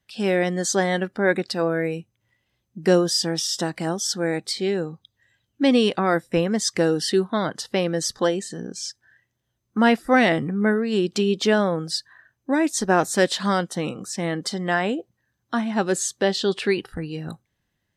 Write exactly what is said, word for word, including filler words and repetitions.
here in this land of purgatory. Ghosts are stuck elsewhere, too. Many are famous ghosts who haunt famous places. My friend Marie D. Jones writes about such hauntings, and tonight I have a special treat for you.